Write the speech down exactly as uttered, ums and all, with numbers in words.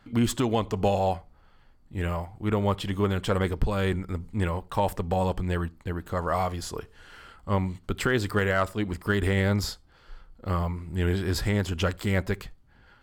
we still want the ball. You know, we don't want you to go in there and try to make a play and, you know, cough the ball up and they re- they recover, obviously. Um, but Trey's a great athlete with great hands. Um, you know, his, his hands are gigantic.